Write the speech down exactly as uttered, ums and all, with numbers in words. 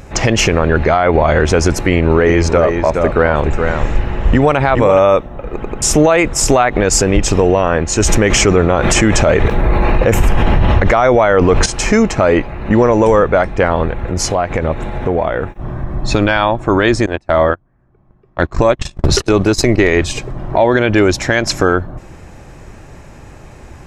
tension on your guy wires as it's being raised, being raised up, off up the ground. Off the ground. You want to have you a want slight slackness in each of the lines just to make sure they're not too tight. If a guy wire looks too tight, you want to lower it back down and slacken up the wire. So now for raising the tower, our clutch is still disengaged. All we're going to do is transfer